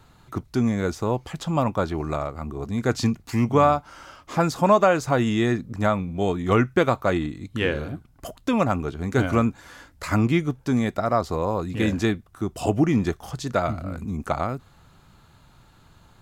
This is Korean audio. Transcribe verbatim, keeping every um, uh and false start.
급등해서 팔천만 원까지 올라간 거거든요. 그러니까 진, 불과 음. 한 서너 달 사이에 그냥 뭐 십 배 가까이 예. 폭등을 한 거죠. 그러니까 예. 그런 단기 급등에 따라서 이게 예. 이제 그 버블이 이제 커지다니까